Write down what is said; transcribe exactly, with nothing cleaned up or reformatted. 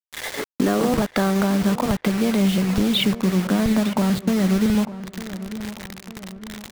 nabo batangaza ko bategereje byinshi ku ruganda rwa Soya rurimo